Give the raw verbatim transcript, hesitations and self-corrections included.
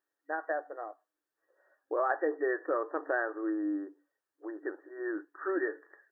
not fast enough? Well, I think that so sometimes we we confuse prudence